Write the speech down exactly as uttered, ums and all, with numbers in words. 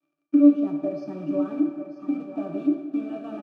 Pluja per Sant Joan, per Sant Joan, i la de la